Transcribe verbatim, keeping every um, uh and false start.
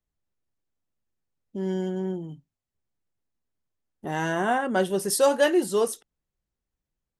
Hum. Ah, mas você se organizou.